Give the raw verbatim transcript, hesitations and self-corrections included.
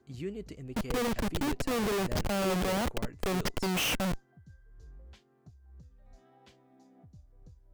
you need to indicate a video tag and then the required fields.